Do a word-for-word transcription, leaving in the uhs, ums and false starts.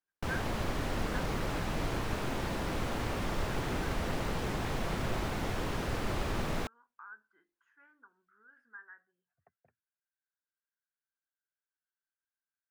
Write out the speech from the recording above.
a de très nombreuses maladies.